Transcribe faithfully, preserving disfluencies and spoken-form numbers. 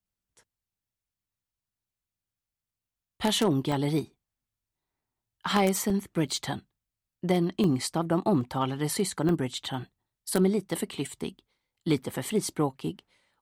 Persongalleri. Hyacinth Bridgerton, den yngsta av de omtalade syskonen Bridgerton, som är lite för klyftig, lite för frispråkig